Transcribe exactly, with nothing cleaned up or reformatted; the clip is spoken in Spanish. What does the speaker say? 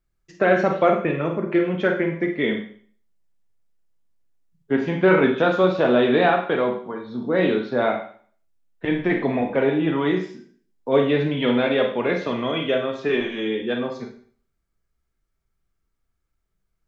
está esa parte, ¿no? Porque hay mucha gente que, que siente rechazo hacia la idea, pero pues, güey, o sea, gente como Kareli Ruiz hoy es millonaria por eso, ¿no? Y ya no se, ya no se